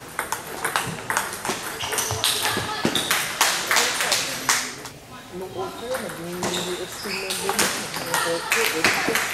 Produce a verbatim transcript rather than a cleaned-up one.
Nung okay, naging U S T member.